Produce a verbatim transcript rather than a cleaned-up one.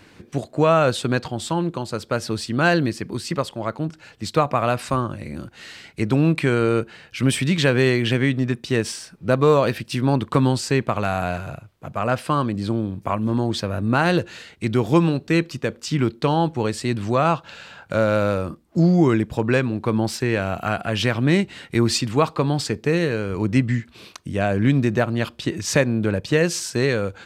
Pourquoi se mettre ensemble quand ça se passe aussi mal? Mais c'est aussi parce qu'on raconte l'histoire par la fin. Et, et donc, euh, je me suis dit que j'avais, j'avais une idée de pièce. D'abord, effectivement, de commencer par la, pas par la fin, mais disons par le moment où ça va mal, et de remonter petit à petit le temps pour essayer de voir euh, où les problèmes ont commencé à, à, à germer, et aussi de voir comment c'était euh, au début. Il y a l'une des dernières pi- scènes de la pièce, c'est... Euh,